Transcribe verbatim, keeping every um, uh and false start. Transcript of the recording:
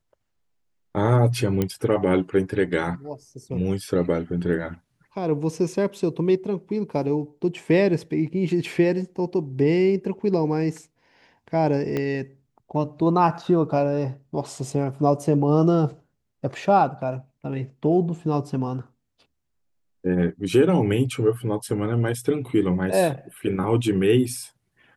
Ah, tinha muito trabalho para entregar. Nossa senhora. Muito trabalho para entregar. Cara, eu vou ser certo pra você, eu tô meio tranquilo, cara. Eu tô de férias, peguei quinze dias de férias, então eu tô bem tranquilão, mas, cara, é. Quando tô na ativa, cara, é. Nossa senhora, final de semana é puxado, cara. Também, todo final de semana. É, geralmente o meu final de semana é mais tranquilo, mas o É, final de mês.